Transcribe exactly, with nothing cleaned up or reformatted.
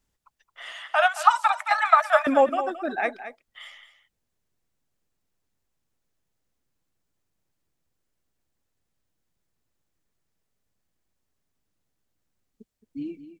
انا مش هقدر اتكلم عشان الموضوع ده في الاكل.